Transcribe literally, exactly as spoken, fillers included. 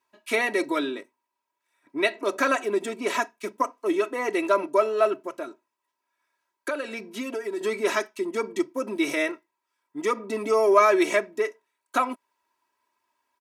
hakkede golle. Neɗɗo kala ina jogi hakke poɗɗo yoɓede ngam gollal potal. Kala liggiiɗo ina jogi hakke jobdi poddi hen. Jobdi ndi o wawi hebde kanko